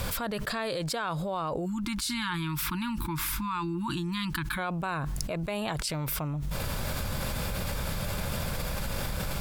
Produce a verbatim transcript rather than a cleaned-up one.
Fadekai eja ho a owudiji ayemfo ne nkrofo a wo enyan kakraba a eben achemfo no